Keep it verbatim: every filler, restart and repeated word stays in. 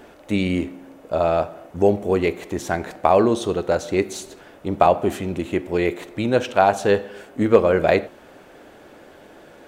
die äh, Wohnprojekte Sankt Paulus oder das jetzt im Bau befindliche Projekt Wiener Straße, überall weit.